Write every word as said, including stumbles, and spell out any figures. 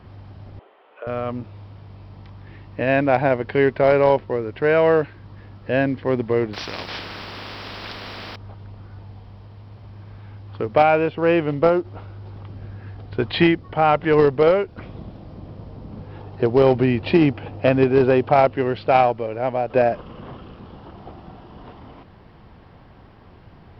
Um, and I have a clear title for the trailer and for the boat itself. So buy this Raven boat. It's a cheap, popular boat. It will be cheap, and it is a popular style boat. How about that?